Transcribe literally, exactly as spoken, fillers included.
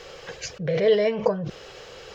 Bere lehen kontzertua